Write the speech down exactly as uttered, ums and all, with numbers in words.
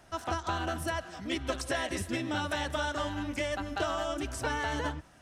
Auf der anderen Seite, mittags Zeit ist nimmer weit, warum geht denn da nix weiter?